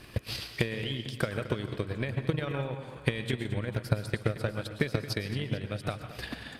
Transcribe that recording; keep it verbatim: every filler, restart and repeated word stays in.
えー、いい機会だということでね、本当にあの、えー、準備もねたくさんしてくださいまして、撮影になりました。